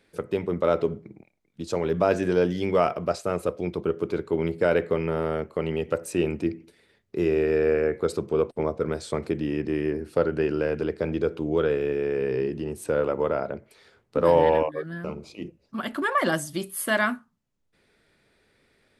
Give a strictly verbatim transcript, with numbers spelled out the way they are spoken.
frattempo ho imparato, diciamo, le basi della lingua abbastanza appunto per poter comunicare con, con i miei pazienti, e questo poi dopo mi ha permesso anche di, di fare delle, delle candidature e di iniziare a lavorare. Bene, Però, bene. diciamo, sì. Ma e come mai la Svizzera?